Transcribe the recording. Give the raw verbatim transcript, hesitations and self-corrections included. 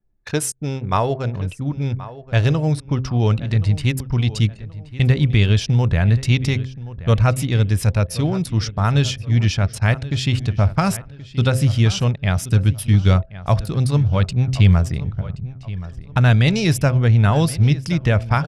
Christen, Mauren und Juden, Erinnerungskultur und Identitätspolitik in der iberischen Moderne tätig. Dort hat sie ihre Dissertation zu spanisch-jüdischer Zeitgeschichte verfasst, sodass Sie hier schon erste Bezüge auch zu unserem heutigen Thema sehen können. Anna Menny ist darüber hinaus Mitglied der Fach-